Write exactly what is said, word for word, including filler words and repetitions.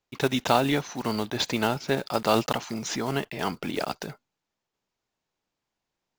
Le unità d'Italia furono destinate ad altra funzione e ampliate.